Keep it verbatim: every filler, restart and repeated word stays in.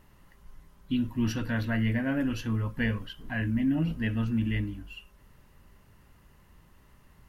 Incluso tras la llegada de los europeos, al menos de dos milenios.